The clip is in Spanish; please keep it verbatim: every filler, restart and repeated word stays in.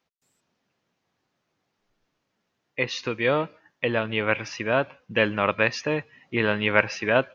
Estudió en la Universidad del Nordeste y en la Universidad